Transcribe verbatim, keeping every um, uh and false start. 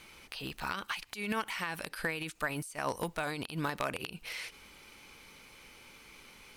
Keeper, I do not have a creative brain cell or bone in my body.